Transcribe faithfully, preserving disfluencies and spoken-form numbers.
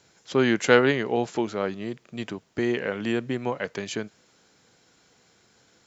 So you traveling with old folks, uh, you need, need to pay a little bit more attention